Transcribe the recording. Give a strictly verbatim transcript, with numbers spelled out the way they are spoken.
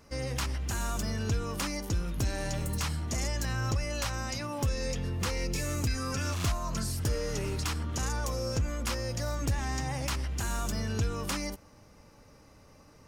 I'm in love with the past, and I will lie awake, making beautiful mistakes. I wouldn't take them back. I'm in love with